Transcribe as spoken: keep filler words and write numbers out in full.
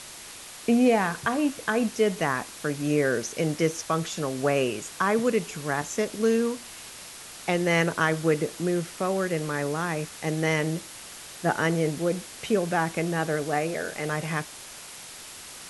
Yeah, I I did that for years in dysfunctional ways. I would address it, Lou, and then I would move forward in my life, and then the onion would peel back another layer, and I'd have